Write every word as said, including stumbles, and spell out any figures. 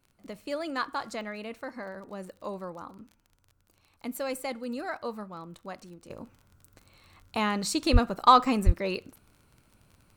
the feeling that thought generated for her was overwhelm. And so I said, when you are overwhelmed, what do you do? And she came up with all kinds of great